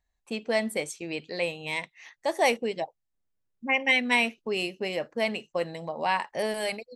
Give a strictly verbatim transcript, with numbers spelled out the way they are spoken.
ที่เพื่อนเสียชีวิตอะไรอย่างเงี้ยก็เคยคุยกับไม่ไม่ไม่คุยคุยกับเพื่อนอีกคนนึงบอกว่าเออนี่